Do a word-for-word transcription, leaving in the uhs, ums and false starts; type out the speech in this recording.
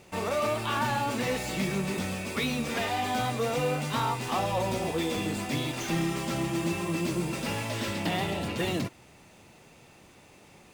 Oh, I'll miss you. Remember, I'll always be true. And then